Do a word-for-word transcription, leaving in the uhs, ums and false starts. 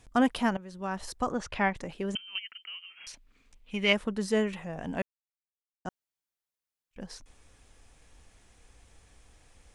On account of his wife's spotless character, he was he therefore deserted her and opened